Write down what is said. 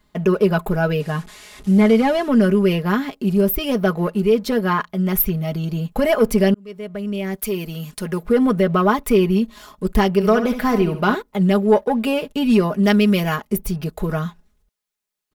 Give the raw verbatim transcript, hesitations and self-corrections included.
andũ ĩgakũra wega. Na rĩrĩa we mũnoru wega, irio cigethagwo irĩ njega na cina riri. Kũrĩ ũtiganu mĩthemba-inĩ ya tĩri, tondũ kwĩ mũthemba wa tĩri ũtangĩthondeka rĩũmba, naguo ũngĩ irio na mĩmera itingĩkũra.